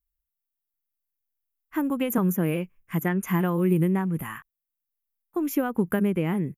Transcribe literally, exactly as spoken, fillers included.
한국의 정서에 가장 잘 어울리는 나무다. 홍시와 곶감에 대한